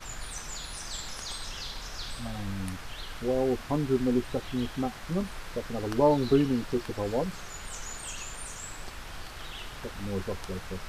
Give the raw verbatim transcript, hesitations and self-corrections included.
And twelve hundred milliseconds maximum, so I can have a long booming kick if I want. Get the noise off later.